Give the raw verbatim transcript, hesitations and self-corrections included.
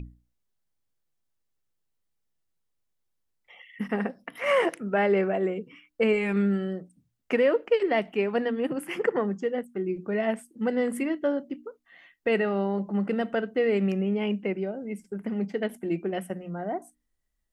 Vale, vale. Em, creo que la que, bueno, me gustan como mucho las películas, bueno, en sí de todo tipo, pero como que una parte de mi niña interior disfruta mucho las películas animadas.